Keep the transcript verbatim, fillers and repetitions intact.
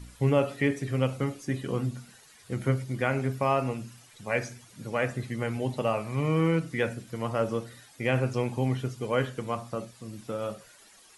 hundertvierzig, hundertfünfzig und im fünften Gang gefahren und du weißt, du weißt nicht, wie mein Motor da die ganze Zeit gemacht hat, also die ganze Zeit so ein komisches Geräusch gemacht hat und äh,